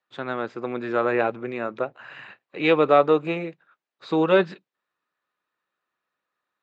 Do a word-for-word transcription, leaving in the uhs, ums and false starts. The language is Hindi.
क्वेश्चन है वैसे तो मुझे ज़्यादा याद भी नहीं आता। ये बता दो कि सूरज